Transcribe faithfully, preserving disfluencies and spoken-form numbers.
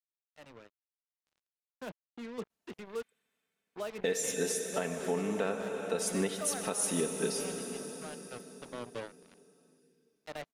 Anyway. he was, he was like es ist ein Wunder, dass nichts passiert ist.